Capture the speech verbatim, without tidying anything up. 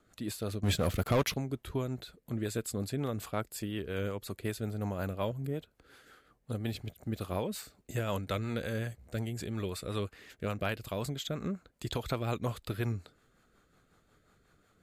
Die ist da so ein bisschen auf der Couch rumgeturnt und wir setzen uns hin und dann fragt sie, äh, ob es okay ist, wenn sie nochmal eine rauchen geht. Und dann bin ich mit mit raus. Ja, und dann äh, dann ging es eben los. Also wir waren beide draußen gestanden. Die Tochter war halt noch drin.